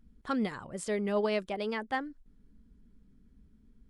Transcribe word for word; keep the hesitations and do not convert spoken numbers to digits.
Come now, is there no way of getting at them?